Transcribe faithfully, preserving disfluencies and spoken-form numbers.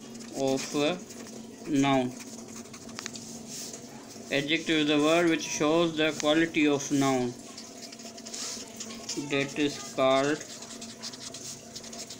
of uh, noun. Adjective is the word which shows the quality of noun. That is called